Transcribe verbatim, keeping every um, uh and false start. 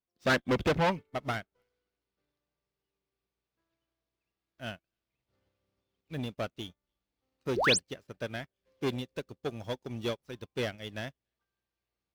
ใส่một trămផងបាទបាទអឺនេះនាងប៉ាទីធ្វើចិត្តជាក់ស្ទើរណាពេលនេះទឹកកំពុងរហូតកុំយកស្អីទៅពាំងអីណា